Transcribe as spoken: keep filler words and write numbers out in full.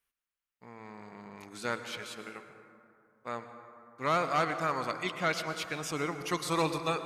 Hmm, güzel bir şey soruyorum. Tamam. Burak abi tamam o zaman. İlk karşıma çıkanı soruyorum. Bu çok zor olduğundan